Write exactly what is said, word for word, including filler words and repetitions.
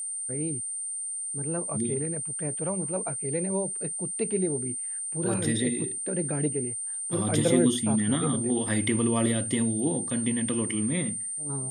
भाई मतलब ये अकेले ने, कह तो रहा हूँ, मतलब अकेले ने वो एक कुत्ते के लिए, वो भी पूरा, और जैसे एक कुत्ते और एक गाड़ी के लिए पूरा हाँ जैसे वो अंडरवर्ल्ड सीन साफ है ना, कर दिया बंदे वो ने। हाई टेबल वाले आते हैं वो कॉन्टिनेंटल होटल में, हाँ